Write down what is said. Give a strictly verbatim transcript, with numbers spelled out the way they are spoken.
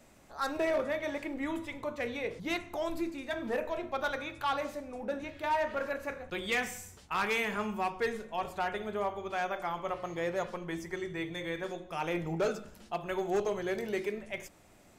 अंधे हो जाएंगे लेकिन व्यूज इनको चाहिए। ये कौन सी चीज है मेरे को नहीं पता लगी, काले से नूडल, ये क्या है बर्गर सर? तो यस आ गए हम वापस, और स्टार्टिंग में जो आपको बताया था कहां पर अपन गए थे, अपन बेसिकली देखने गए थे वो काले नूडल्स। अपने को वो तो मिले नहीं, लेकिन